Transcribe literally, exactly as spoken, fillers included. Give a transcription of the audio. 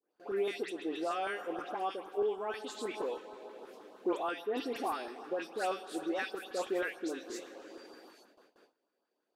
created a desire on the part of all righteous people to identify themselves with the efforts of Your Excellency.